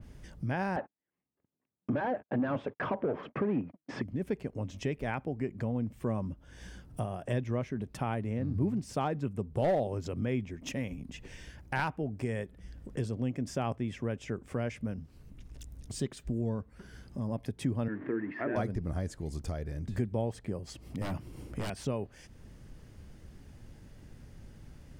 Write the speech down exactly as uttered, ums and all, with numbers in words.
Matt, Matt announced a couple of pretty significant ones. Jake Applegate going from uh, edge rusher to tight end. Mm-hmm. Moving sides of the ball is a major change. Applegate is a Lincoln Southeast redshirt freshman, six foot four, um, up to two hundred thirty-seven. I liked him in high school as a tight end. Good ball skills. Yeah. Yeah. So